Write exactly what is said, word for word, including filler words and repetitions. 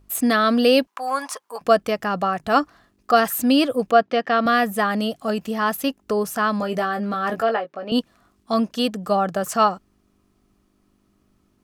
Yes नामले पुन्च उपत्यकाबाट काश्मीर उपत्यकामा जाने ऐतिहासिक तोसा मैदान मार्गलाई पनि अङ्कित गर्दछ।